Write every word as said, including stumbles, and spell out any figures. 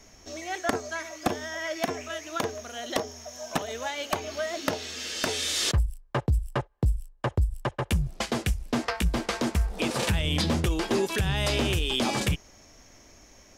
It's time to fly.